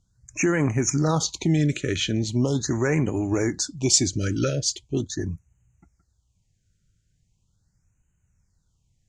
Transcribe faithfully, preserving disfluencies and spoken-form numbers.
During his last communications, Major Raynal wrote, "This is my last bulletin."